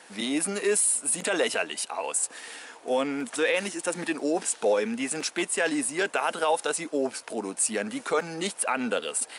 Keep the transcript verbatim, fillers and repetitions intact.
Wesen ist, sieht er lächerlich aus. Und so ähnlich ist das mit den Obstbäumen. Die sind spezialisiert darauf, dass sie Obst produzieren. Die können nichts anderes.